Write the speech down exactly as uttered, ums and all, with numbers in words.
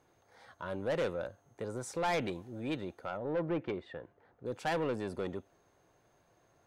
and wherever there is a sliding, we require lubrication, because tribology is going to